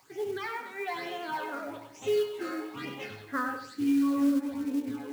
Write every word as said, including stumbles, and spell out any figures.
Doesn't matter at all. See through how soon.